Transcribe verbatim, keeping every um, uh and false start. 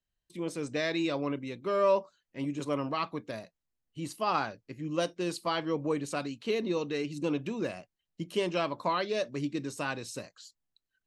you and says, Daddy, I want to be a girl, and you just let him rock with that. He's five. If you let this five-year-old boy decide to eat candy all day, he's going to do that. He can't drive a car yet, but he could decide his sex.